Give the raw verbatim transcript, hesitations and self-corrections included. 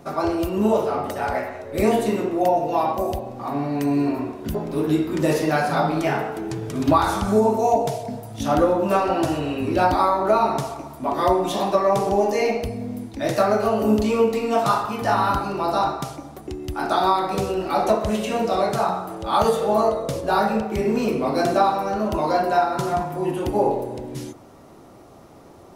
Nakalingin mo, sabi sa akin. Ngayon, sinubukan ko nga po ang tulikod na sinasabi niya. Lumasubukan ko sa loob ng ilang araw lang, makaubos ang dalawang bote. Eh talagang unti-unting nakakita ang aking mata. At ang aking alta presyon talaga, alos o laging pirmi, maganda ang ano, maganda ang puso ko.